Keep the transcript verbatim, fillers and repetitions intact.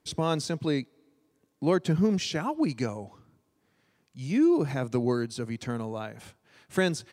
respond simply, Lord, to whom shall we go? You have the words of eternal life. Friends,